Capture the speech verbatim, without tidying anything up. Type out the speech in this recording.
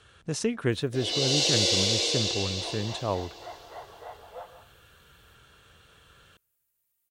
The secret of this worthy gentleman is simple and soon told.